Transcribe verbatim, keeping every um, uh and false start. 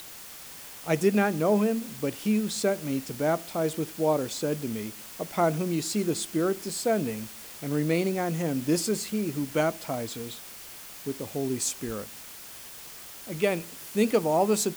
I did not know him, but he who sent me to baptize with water said to me, upon whom you see the Spirit descending and remaining on him, this is he who baptizes with the Holy Spirit. Again, think of all this